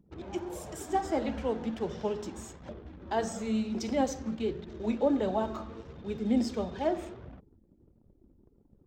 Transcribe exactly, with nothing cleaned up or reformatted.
It's, it's just a little bit of politics. As the Engineers Brigade, we only work with the Ministry of Health